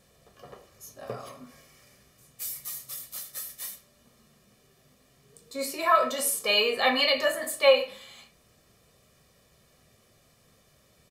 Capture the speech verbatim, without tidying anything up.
So, do you see how it just stays? I mean, it doesn't stay